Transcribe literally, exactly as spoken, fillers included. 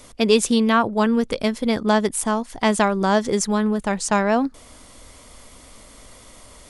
And is he not one with the infinite love itself, as our love is one with our sorrow?